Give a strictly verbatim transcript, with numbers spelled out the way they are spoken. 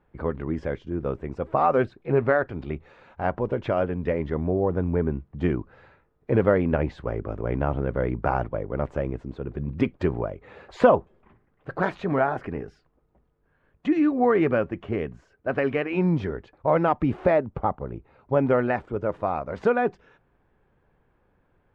according to research, to do those things. So fathers inadvertently uh, put their child in danger more than women do. In a very nice way, by the way, not in a very bad way. We're not saying it's some sort of vindictive way. So, the question we're asking is, do you worry about the kids, that they'll get injured or not be fed properly when they're left with their father? So let's